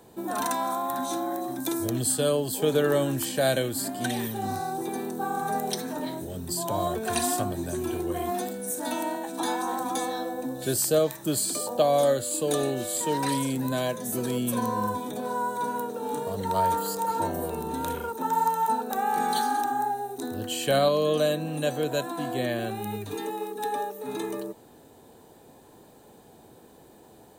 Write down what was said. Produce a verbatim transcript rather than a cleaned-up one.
themselves for their own shadow scheme. One star can summon them to wake. To self the star soul serene that gleam on life's calm lake. That shall end never that began.